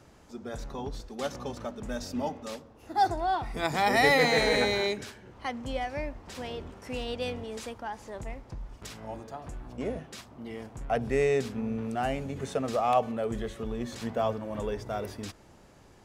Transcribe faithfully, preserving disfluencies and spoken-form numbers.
The best coast. The West Coast got the best smoke, though. Hey! Have you ever played, created music while sober? All the time. Yeah. Yeah. I did ninety percent of the album that we just released, three thousand one A Laced Odyssey.